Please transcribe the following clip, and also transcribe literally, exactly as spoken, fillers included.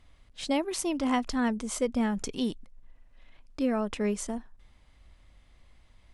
She never seemed to have time to sit down to eat. Dear old Teresa.